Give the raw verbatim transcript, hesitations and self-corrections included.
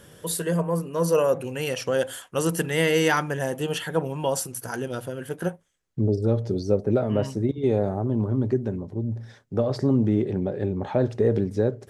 بص ليها نظ- نظرة دونية شوية، نظرة ان هي ايه يا عم، لا، دي مش حاجة مهمة اصلا تتعلمها، فاهم الفكرة؟ بالظبط بالظبط. لا بس مم. دي عامل مهم جدا المفروض. ده اصلا بالمرحله الابتدائيه بالذات